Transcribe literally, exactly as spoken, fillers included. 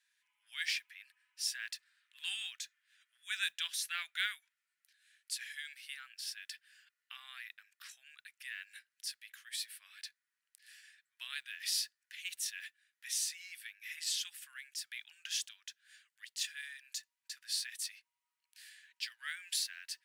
worshipping, said, Lord, whither dost thou go? To whom he answered, I am come again to be crucified. By this, Peter, perceiving his suffering to be understood, returned to the city. Jerome said